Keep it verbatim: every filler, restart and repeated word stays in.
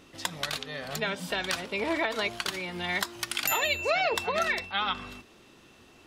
ten more, yeah. No, seven. I think I've gotten like three in there. Oh wait, woo, four! Ah.